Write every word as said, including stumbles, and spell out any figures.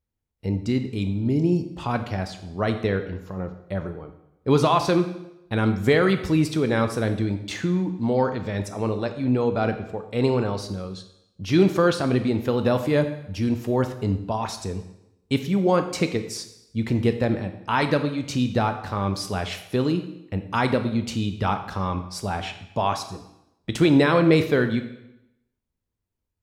and did a mini podcast right there in front of everyone. It was awesome, and I'm very pleased to announce that I'm doing two more events. I want to let you know about it before anyone else knows. June first, I'm going to be in Philadelphia. June fourth in Boston. If you want tickets, you can get them at iwt.com slash Philly and iwt.com slash Boston. Between now and May third, you